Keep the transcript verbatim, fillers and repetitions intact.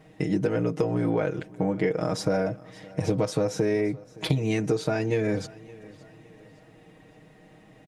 Y yo también lo tomo igual, como que, o sea, eso pasó hace quinientos años.